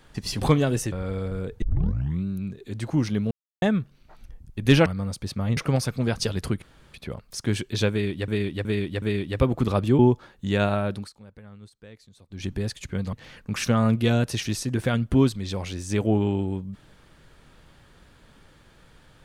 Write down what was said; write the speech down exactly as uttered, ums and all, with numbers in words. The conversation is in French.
déception. Première déception. Euh, et, et du coup, je l'ai monté même. Et déjà, dans la main d'un Space Marine, je commence à convertir les trucs. Tu vois, parce que j'avais, il y avait, il y avait, il y avait, il y a pas beaucoup de radio. Il y a donc ce qu'on appelle un Auspex, une sorte de G P S que tu peux mettre dans. Donc je fais un gars, tu sais, je vais essayer de faire une pause, mais genre j'ai zéro.